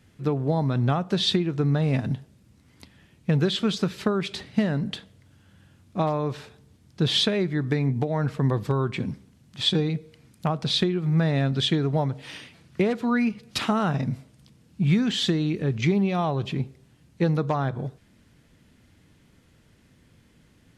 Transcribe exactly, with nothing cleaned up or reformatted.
the woman, not the seed of the man. And this was the first hint of the Savior being born from a virgin. You see? Not the seed of man, the seed of the woman. Every time you see a genealogy in the Bible,